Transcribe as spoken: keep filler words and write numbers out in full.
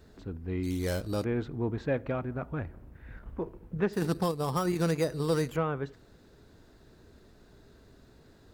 So the uh, lorries will be safeguarded that way. But this is the point though, how are you going to get lorry drivers